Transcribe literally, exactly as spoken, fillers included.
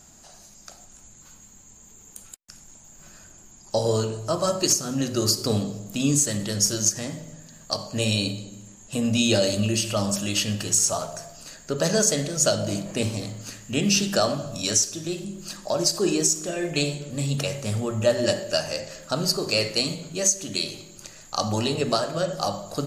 और अब आपके सामने दोस्तों तीन सेंटेंसेस हैं अपने हिंदी या इंग्लिश ट्रांसलेशन के साथ। तो पहला सेंटेंस आप देखते हैं, डिडंट शी कम यस्टरडे, और इसको यस्टरडे नहीं कहते हैं, वो डल लगता है, हम इसको कहते हैं यस्टरडे। आप बोलेंगे बार बार, आप खुद